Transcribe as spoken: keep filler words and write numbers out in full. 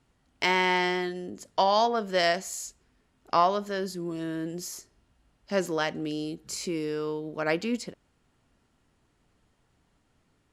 And all of this, all of those wounds has led me to what I do today.